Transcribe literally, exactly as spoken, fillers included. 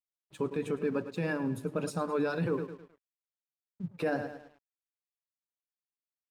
छोटे छोटे बच्चे हैं उनसे परेशान हो जा रहे हो क्या?